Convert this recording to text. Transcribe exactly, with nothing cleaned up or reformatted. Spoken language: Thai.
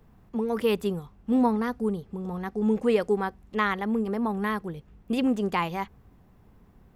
มึงโอเคจริงเหรอมึงมองหน้ากูนี่มึงมองหน้ากูมึงคุยกับกูมานานแล้วมึงยังไม่มองหน้ากูเลยนี่มึงจริงใจใช่